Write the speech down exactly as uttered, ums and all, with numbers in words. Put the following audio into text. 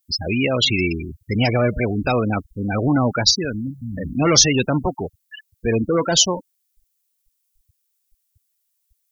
sabía o si tenía que haber preguntado en, en alguna ocasión, ¿no? No lo sé yo tampoco, pero en todo caso